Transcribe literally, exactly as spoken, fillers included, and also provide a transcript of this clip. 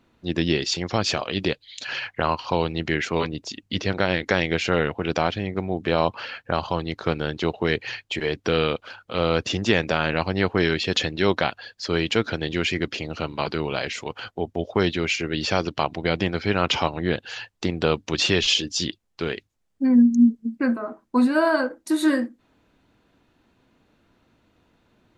你的野心放小一点，然后你比如说你几一天干干一个事儿或者达成一个目标，然后你可能就会觉得呃挺简单，然后你也会有一些成就感，所以这可能就是一个平衡吧。对我来说，我不会就是一下子把目标定得非常长远，定得不切实际。对。嗯，是的，我觉得就是